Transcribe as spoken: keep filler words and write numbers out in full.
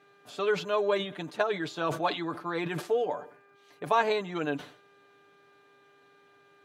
So there's no way you can tell yourself what you were created for. If I hand you an